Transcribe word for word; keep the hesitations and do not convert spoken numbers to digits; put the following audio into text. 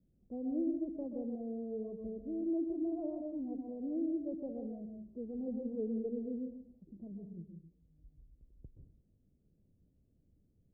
Tenise Chardonnay, au Pérou, mais tu me l'as Tenise Chardonnay, que je me dis, oui,